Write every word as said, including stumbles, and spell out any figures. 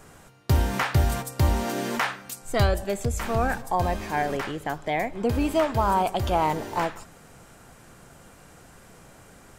So this is for all my power ladies out there. The reason why, again, uh,